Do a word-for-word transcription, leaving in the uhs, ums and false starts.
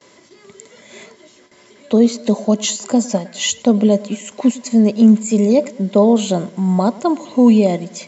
То есть ты хочешь сказать, что блядь искусственный интеллект должен матом хуярить?